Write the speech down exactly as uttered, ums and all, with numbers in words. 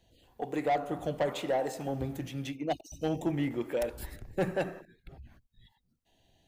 Obrigado por compartilhar esse momento de indignação comigo, cara.